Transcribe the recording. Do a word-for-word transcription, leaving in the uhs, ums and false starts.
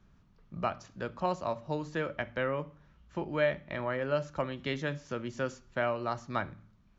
but the cost of wholesale apparel footwear and wireless communication services fell last month